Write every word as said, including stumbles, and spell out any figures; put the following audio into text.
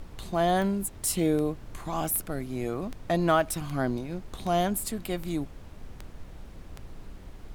plans to prosper you and not to harm you, plans to give you